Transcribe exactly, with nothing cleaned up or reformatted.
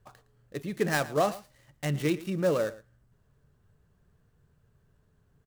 If you can have Russ and J T Miller